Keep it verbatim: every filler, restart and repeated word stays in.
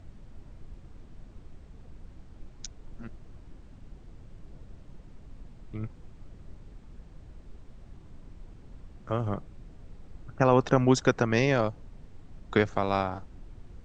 Sim. Aham. Aquela outra música também, ó, que eu ia falar.